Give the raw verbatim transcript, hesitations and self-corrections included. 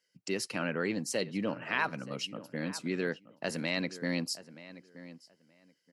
discounted or even said you don't have an emotional experience. You either, as a man, experience